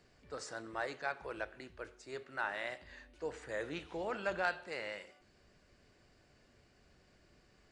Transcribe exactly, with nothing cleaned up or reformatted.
तो सनमाइका को लकड़ी पर चेपना है तो फेविकोल लगाते हैं।